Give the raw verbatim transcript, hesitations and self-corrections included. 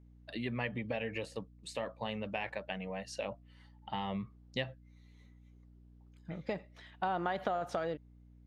it might be better just to start playing the backup anyway. So, um, yeah. Okay. Uh, my thoughts are that